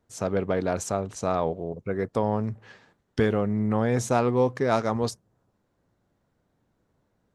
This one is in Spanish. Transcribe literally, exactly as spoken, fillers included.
saber bailar salsa o reggaetón, pero no es algo que hagamos.